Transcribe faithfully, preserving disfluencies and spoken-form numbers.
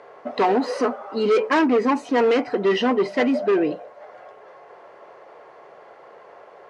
Tonce, il est un des anciens maîtres de Jean de Salisbury.